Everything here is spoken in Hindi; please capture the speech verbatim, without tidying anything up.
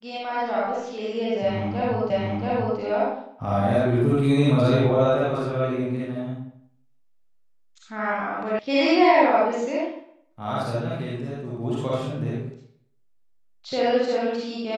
गेम आज वापस ले लिया जाए, क्या बोलते हैं, क्या बोलते हो आप? हाँ यार बिल्कुल, क्यों नहीं, मजा ही बहुत आता है पजल वाली गेम खेलने में। हाँ बट खेलेंगे यार वापस से। हाँ चल ना खेलते हैं, तू पूछ क्वेश्चन देख। चलो चलो ठीक है।